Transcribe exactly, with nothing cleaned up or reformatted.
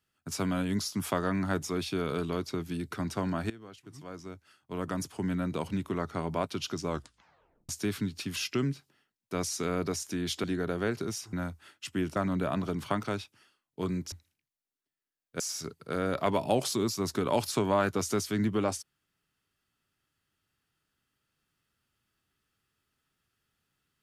Jetzt haben wir in der jüngsten Vergangenheit solche äh, Leute wie Canton Mahé beispielsweise mhm. oder ganz prominent auch Nikola Karabatic gesagt, dass definitiv stimmt, dass äh, das die Liga der Welt ist. Ne, spielt dann und der andere in Frankreich. Und es äh, aber auch so ist, das gehört auch zur Wahrheit, dass deswegen die Belastung